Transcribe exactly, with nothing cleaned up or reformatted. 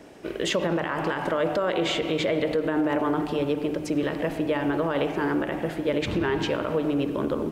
sok ember átlát rajta, és, és egyre több ember van, aki egyébként a civilekre figyel, meg a hajléktalan emberekre figyel, és kíváncsi arra, hogy mi mit gondolunk.